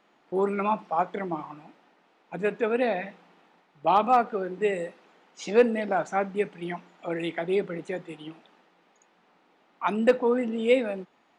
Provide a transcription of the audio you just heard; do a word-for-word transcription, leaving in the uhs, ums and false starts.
பூர்ணமாக பாத்திரமாகணும். அதை தவிர பாபாவுக்கு வந்து சிவன் மேலே அசாத்திய பிரியம். அவருடைய கதையை படித்தா தெரியும். அந்த கோவிலையே வந்து